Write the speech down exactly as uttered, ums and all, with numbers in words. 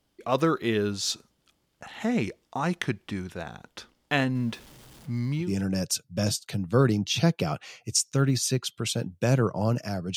Other is, hey, I could do that. And mute. The internet's best converting checkout. It's thirty-six percent better on average